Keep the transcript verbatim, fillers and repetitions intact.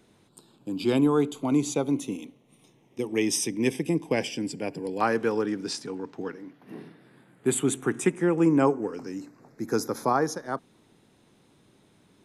in January twenty seventeen that raised significant questions about the reliability of the Steele reporting. This was particularly noteworthy because the FISA app